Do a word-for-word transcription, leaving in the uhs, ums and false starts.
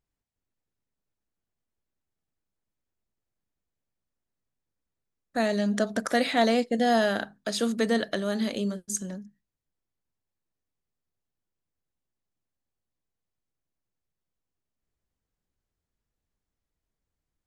فعلا. طب تقترحي عليا كده اشوف بدل الوانها ايه مثلا؟